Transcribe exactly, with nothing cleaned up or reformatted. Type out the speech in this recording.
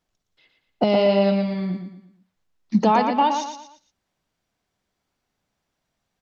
Ee, galiba